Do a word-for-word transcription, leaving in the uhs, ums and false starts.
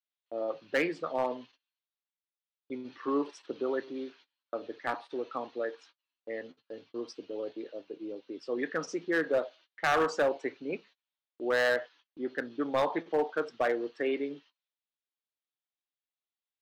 uh, based on improved stability of the capsular complex and improved stability of the E L T. So you can see here the carousel technique, where you can do multiple cuts by rotating